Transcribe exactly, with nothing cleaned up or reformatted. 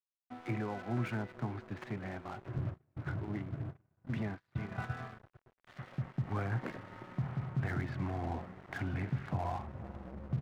et le rouge intense de ses lèvres. Oui, bien sûr. Work, there is more to live for.